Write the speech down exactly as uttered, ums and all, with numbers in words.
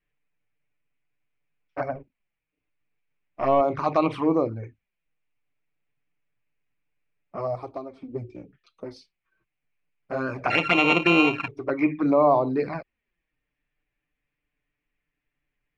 اه انت حاطط عندك في الاوضه ولا ايه؟ اه حاطط عندك في البيت يعني، كويس. آه انت عارف انا برضو كنت بجيب اللي هو علقه.